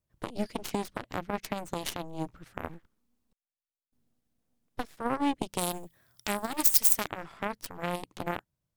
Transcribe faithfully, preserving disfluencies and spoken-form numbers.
but you can choose whatever translation you prefer. Before we begin, I want us to set our hearts right in our